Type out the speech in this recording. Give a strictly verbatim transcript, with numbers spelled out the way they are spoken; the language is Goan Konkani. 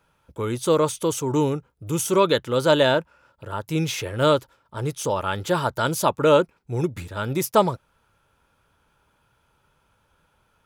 संवकळीचो रस्तो सोडून दुसरो घेतलो जाल्यार रातीन शेणत आनी चोरांच्या हातांत सापडत म्हूण भिरांत दिसता म्हाका.